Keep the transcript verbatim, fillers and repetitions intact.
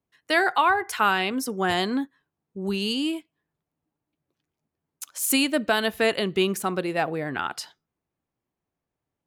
There are times when we see the benefit in being somebody that we are not.